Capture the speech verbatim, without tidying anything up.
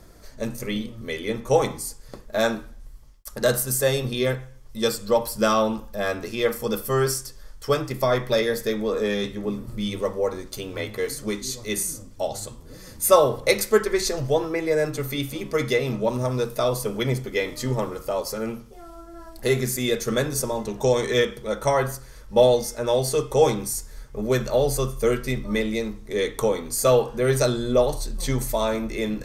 and three million coins. And that's the same here, just drops down, and here for the first twenty-five players they will uh, you will be rewarded with Kingmakers, which is awesome. So Expert Division, one million enter fee, fee per game one hundred thousand, winnings per game two hundred thousand, and here you can see a tremendous amount of coin, uh, cards, balls, and also coins, with also thirty million uh, coins. So there is a lot to find in